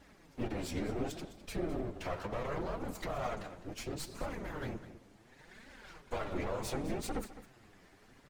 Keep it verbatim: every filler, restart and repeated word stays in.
It is used to talk about our love of God, which is primary. But we also use it